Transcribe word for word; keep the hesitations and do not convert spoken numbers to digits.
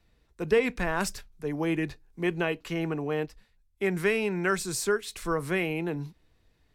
The day passed. They waited. Midnight came and went. In vain nurses searched for a vein, and